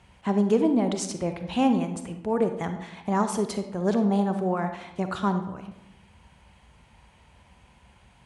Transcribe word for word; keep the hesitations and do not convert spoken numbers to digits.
Having given notice to their companions, they boarded them and also took the little man of war, their convoy.